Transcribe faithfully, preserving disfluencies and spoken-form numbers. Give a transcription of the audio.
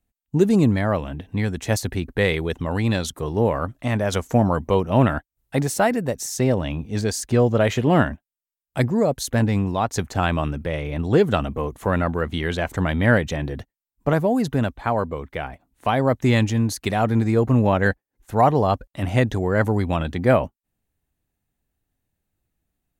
Living in Maryland, near the Chesapeake Bay with marinas galore, and as a former boat owner, I decided that sailing is a skill that I should learn. I grew up spending lots of time on the bay and lived on a boat for a number of years after my marriage ended, but I've always been a powerboat guy. Fire up the engines, get out into the open water, throttle up, and head to wherever we wanted to go.